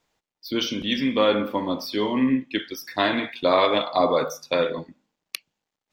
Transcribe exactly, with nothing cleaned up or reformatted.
Zwischen diesen beiden Formationen gibt es keine klare Arbeitsteilung.